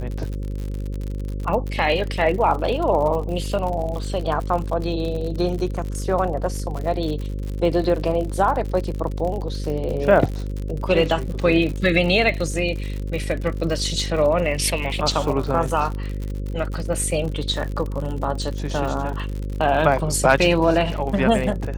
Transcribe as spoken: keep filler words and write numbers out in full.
Ah, ok, ok, guarda, io mi sono segnata un po' di, di indicazioni, adesso magari vedo di organizzare, poi ti propongo se Certo, in quelle sì, sì, date così. puoi, puoi venire così mi fai proprio da cicerone, insomma, facciamo una Assolutamente. cosa, una cosa semplice, ecco, con un Sì, budget sì, sì. eh, eh, Beh, budget consapevole. ovviamente.